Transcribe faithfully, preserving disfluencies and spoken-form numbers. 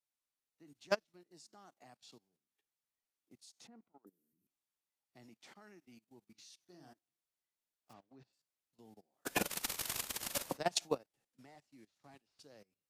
then judgment is not absolute. It's temporary, and eternity will be spent uh, with the Lord. That's what Matthew is trying to say